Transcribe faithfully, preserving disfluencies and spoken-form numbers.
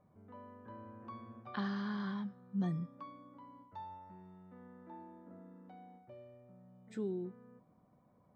阿们。祝